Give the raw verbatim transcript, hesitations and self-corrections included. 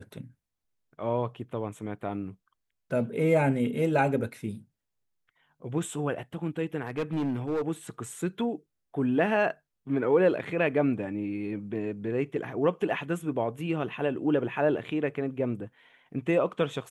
اه اكيد طبعا سمعت عنه. طب ايه يعني ايه اللي عجبك فيه؟ بص هو الاتاك اون تايتن عجبني ان هو بص قصته كلها من اولها لاخرها جامده يعني ب- بدايه الأح... وربط الاحداث ببعضيها، الحلقه الاولى بالحلقه الاخيره كانت جامده. انت ايه اكتر